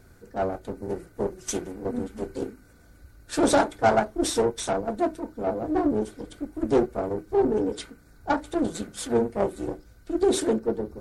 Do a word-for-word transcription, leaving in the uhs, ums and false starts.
kala tu policii vodus do tempo. Suzat kala kusok sala da tuklala na mesličku, kudem palu, pomenečku, a kto zip svenka zio, tu de svenko doko.